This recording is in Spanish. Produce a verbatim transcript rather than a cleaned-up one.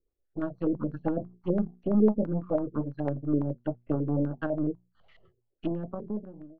nace el profesor, tiene que mejorar el profesor directo que el de la tablet. Y aparte de